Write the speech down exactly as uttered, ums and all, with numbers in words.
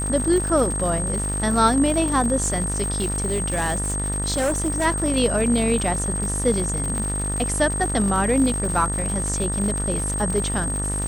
The Blue Coat Boys, and long may they have the sense to keep to their dress, show us exactly the ordinary dress of the citizen, except that the modern knickerbocker has taken the place of the trunks.